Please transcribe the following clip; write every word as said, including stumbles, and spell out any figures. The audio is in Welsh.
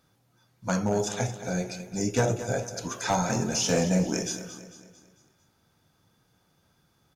Mae modd rhedeg neu gerdded drwy'r cae yn y lle newydd.